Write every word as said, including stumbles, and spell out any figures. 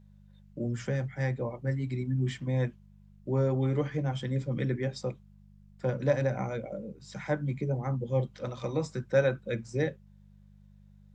ومش فاهم حاجة وعمال يجري يمين وشمال و- ويروح هنا عشان يفهم ايه اللي بيحصل. فلا لا ع- ع- سحبني كده معاه، انبهرت. انا خلصت الثلاث اجزاء